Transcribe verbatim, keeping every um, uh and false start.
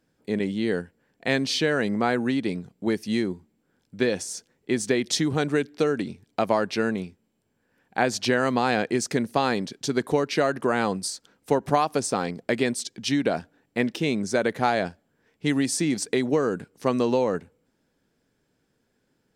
in a year and sharing my reading with you. This is day two hundred thirty of our journey. As Jeremiah is confined to the courtyard grounds for prophesying against Judah and King Zedekiah, he receives a word from the Lord.